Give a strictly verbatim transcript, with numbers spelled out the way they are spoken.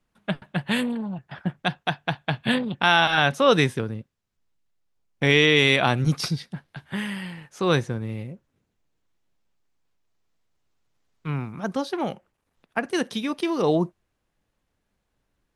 ああ、そうですよね。ええあ、日、そうですよね。うん。まあ、どうしても、ある程度企業規模が大